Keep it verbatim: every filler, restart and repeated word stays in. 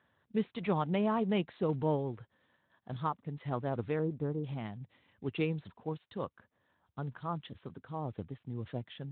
Mister John, may I make so bold?" And Hopkins held out a very dirty hand, which James, of course, took, unconscious of the cause of this new affection.